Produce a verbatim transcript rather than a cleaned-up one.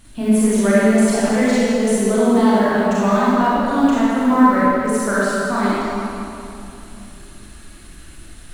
Hence his readiness to undertake this little matter of drawing up a contract for Margaret, his first client.